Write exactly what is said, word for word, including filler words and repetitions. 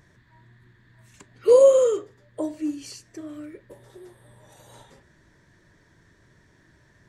Ho visto.